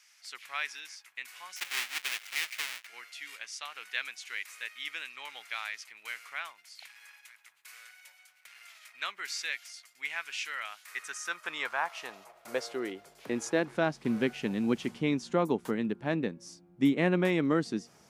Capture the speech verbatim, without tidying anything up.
surprises, and possibly even a tantrum or two, as Sato demonstrates that even a normal guys can wear crowns. Number six, we have Ashura. It's a symphony of action, mystery, and steadfast conviction in which Akane's struggle for independence. The anime immerses